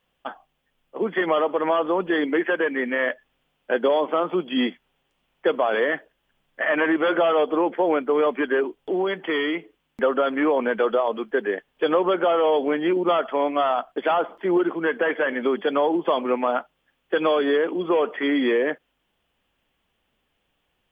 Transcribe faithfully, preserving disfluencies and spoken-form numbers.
အခုချိန်မှာတော့ပထမဆုံးချိန်မိတ်ဆက်တဲ့အနေနဲ့ဒေါ်အောင်ဆန်းစုကြည်တက်ပါတယ် N L D ဘက်ကတော့သူတို့ဖွဲ့ဝင်သုံးယောက်ဖြစ်တဲ့ဦးဝင်းထိန်ဒေါက်တာမျိုးအောင်နဲ့ဒေါက်တာအောင်တို့တက်တယ်ကျွန်တော်ဘက်ကတော့ဝန်ကြီးဦးလှထွန်းကတခြားစီဝေးတစ်ခုနဲ့တိုက်ဆိုင်နေလို့ကျွန်တော်ဥဆောင်ပြီးတော့မှကျွန်တော်ရဲ့ဥစောထေးရဲ့